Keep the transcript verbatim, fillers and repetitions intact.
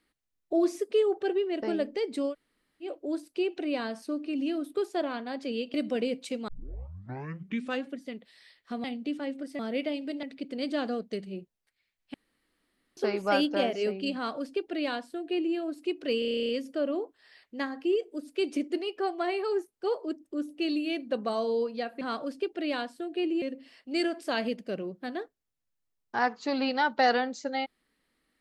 उसके ऊपर भी मेरे को लगता है जो ये उसके प्रयासों के लिए उसको सराहना चाहिए कि बड़े अच्छे नाइन्टी फाइव परसेंट हम नाइन्टी फाइव परसेंट हमारे टाइम पे नट कितने ज्यादा होते थे। सही बात सही कह रहे हो कि हाँ उसके प्रयासों के लिए उसकी प्रेज करो, ना कि उसके जितने कमाए हो उसको उ, उसके लिए दबाओ या फिर हाँ उसके प्रयासों के लिए निरुत्साहित करो, है ना। एक्चुअली ना पेरेंट्स ने